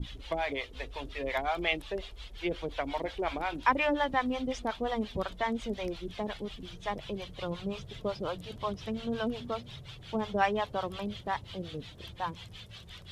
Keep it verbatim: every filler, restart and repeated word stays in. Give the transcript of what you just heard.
pague desconsideradamente y después estamos reclamando. Arriola también destacó la importancia de evitar utilizar electrodomésticos o equipos tecnológicos cuando haya tormenta eléctrica.